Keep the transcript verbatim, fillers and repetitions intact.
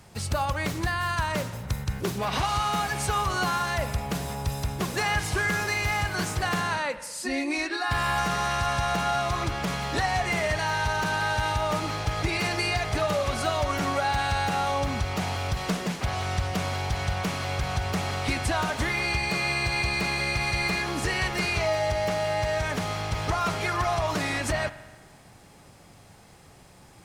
Starry night, with my heart and soul alive, we'll dance through the endless night. Sing it loud, let it out, hear the echoes all around. Guitar dreams in the air, rock and roll is everywhere.